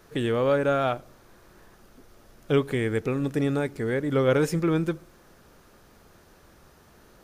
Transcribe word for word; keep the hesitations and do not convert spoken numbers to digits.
que llevaba era algo que de plano no tenía nada que ver y lo agarré simplemente